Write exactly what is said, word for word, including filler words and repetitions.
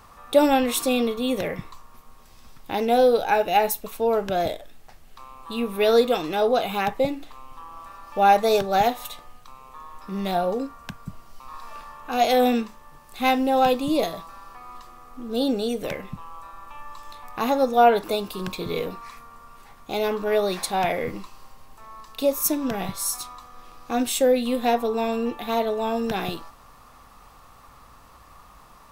don't understand it either. I know I've asked before, but you really don't know what happened? Why they left? No. I, um, have no idea. Me neither. I have a lot of thinking to do, and I'm really tired. Get some rest. I'm sure you have a long, had a long night.